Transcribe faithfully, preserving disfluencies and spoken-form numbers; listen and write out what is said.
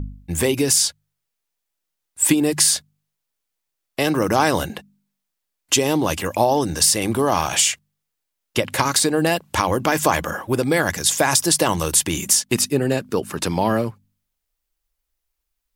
Vegas, Phoenix, and Rhode Island. Jam like you're all in the same garage. Get Cox Internet powered by fiber with America's fastest download speeds. It's internet built for tomorrow,